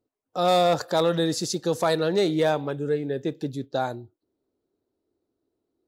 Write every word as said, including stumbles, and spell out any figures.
Uh, kalau dari sisi ke finalnya, iya Madura United kejutan.